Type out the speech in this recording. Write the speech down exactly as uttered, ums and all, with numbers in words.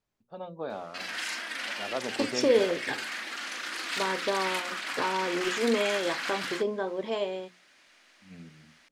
편한 거야. 나가서 고생이야. 그치. 맞아. 나 요즘에 약간 그 생각을 해. 음.